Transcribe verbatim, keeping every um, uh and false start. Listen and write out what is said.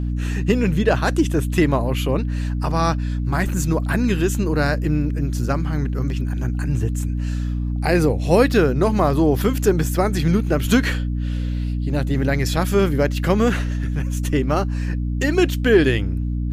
Hin und wieder hatte ich das Thema auch schon, aber meistens nur angerissen oder im, im Zusammenhang mit irgendwelchen anderen Ansätzen. Also heute nochmal so fünfzehn bis zwanzig Minuten am Stück, je nachdem wie lange ich es schaffe, wie weit ich komme, das Thema Image Building.